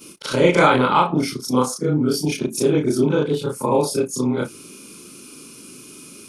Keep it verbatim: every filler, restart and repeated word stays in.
Träger einer Atemschutzmaske müssen spezielle gesundheitliche Voraussetzungen erfüllen.